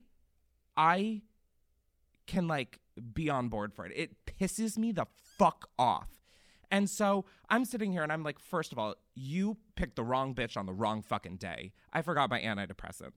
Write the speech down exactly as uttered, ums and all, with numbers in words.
I can like be on board for it. It pisses me the fuck off. And so I'm sitting here and I'm like, first of all, you picked the wrong bitch on the wrong fucking day. I forgot my antidepressant.